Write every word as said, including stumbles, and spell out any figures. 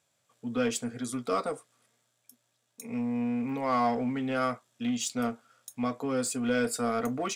удачных результатов. Ну а у меня лично macOS является рабочей